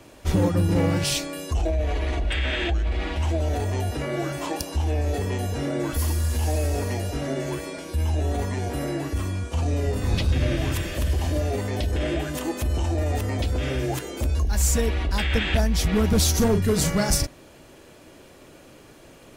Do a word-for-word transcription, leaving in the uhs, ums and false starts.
Corner boys. I sit at the bench where the strokers rest.